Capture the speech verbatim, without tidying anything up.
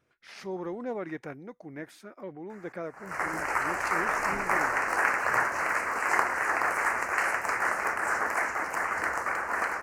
Sobre una varietat no connexa, el volum de cada component connexe és invariant.